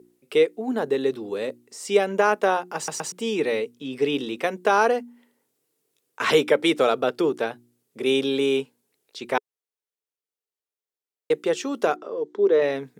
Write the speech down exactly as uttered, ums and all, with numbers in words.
che una delle due sia andata a sentire i grilli cantare. Hai capito la battuta? Grilli, ci ca... Ti è piaciuta oppure